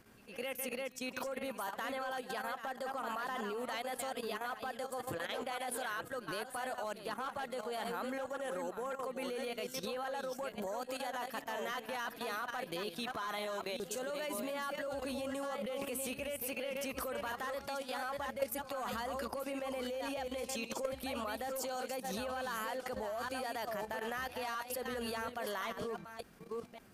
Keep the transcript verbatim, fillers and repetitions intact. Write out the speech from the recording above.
Cigarette cigarette cheat code भी बताने वाला हूँ। यहाँ पर देखो हमारा न्यू डायनासोर, यहाँ पर देखो फ्लाइंग डायनासोर आप लोग देख पा रहे हो। और यहाँ पर देखो यार हम लोगों ने रोबोट को भी ले लिया गाइस। ये वाला रोबोट बहुत ही ज्यादा खतरनाक है, आप यहाँ पर देख ही पा रहे होंगे। तो चलो गाइस मैं आप लोगों को ये न्यू अपडेट के सिगरेट सिगरेट चीट कोड बता देता हूँ। यहाँ पर देख सकते हो हल्क को भी मैंने ले लिया अपने चीट कोड की मदद से। और गाइस ये वाला हल्क बहुत ही ज्यादा खतरनाक है, आप सभी लोग यहाँ पर लाइव